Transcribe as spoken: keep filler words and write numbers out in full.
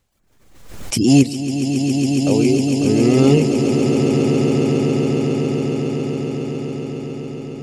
تقيل قوي.